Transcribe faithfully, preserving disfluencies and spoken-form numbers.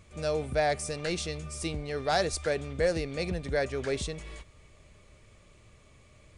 No vaccination, senioritis spreading, barely making it to graduation.